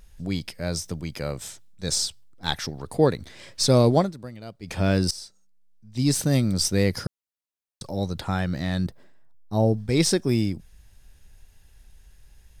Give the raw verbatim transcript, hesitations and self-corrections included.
week as the week of this actual recording. So I wanted to bring it up because these things, they occur all the time, and I'll basically